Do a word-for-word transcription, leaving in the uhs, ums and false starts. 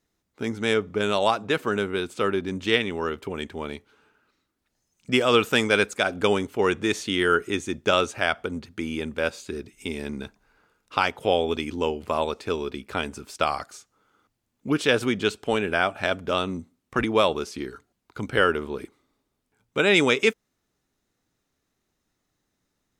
Things may have been a lot different if it started in January of twenty twenty. The other thing that it's got going for it this year is it does happen to be invested in high quality, low volatility kinds of stocks, which, as we just pointed out, have done pretty well this year, comparatively. But anyway, if